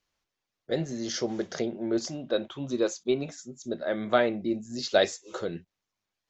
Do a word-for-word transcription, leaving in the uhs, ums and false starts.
Wenn Sie sie schon betrinken müssen, dann tun Sie das wenigstens mit einem Wein, den Sie sich leisten können.